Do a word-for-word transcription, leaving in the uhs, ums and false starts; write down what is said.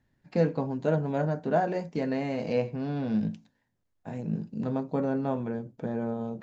Que el conjunto de los números naturales tiene, es, mm, ay, no me acuerdo el nombre, pero